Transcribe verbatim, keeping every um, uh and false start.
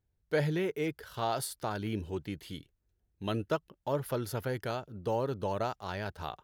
پہلے ایک خاص تعلیم ہوتی تھی، منطق اور فلسفہ کا دور دورہ آیا تھا۔